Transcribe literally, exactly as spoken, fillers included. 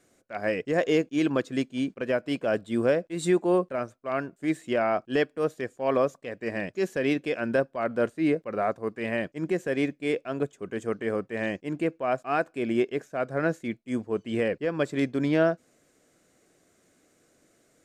है। यह एक ईल मछली की प्रजाति का जीव है। इस जीव को ट्रांसप्लांट फिश या लेप्टोसेफालस कहते हैं। इसके शरीर के अंदर पारदर्शी पदार्थ होते हैं। इनके शरीर के अंग छोटे छोटे होते हैं। इनके पास आंत के लिए एक साधारण सी ट्यूब होती है। यह मछली दुनिया